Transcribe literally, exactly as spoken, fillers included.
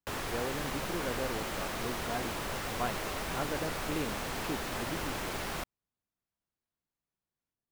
वेवयल्यान दुसऱ्यो जाग्यार वचपाक लोक गाडी बायक ह्या जाग्यार प्लेन शीप हाची यूज करता.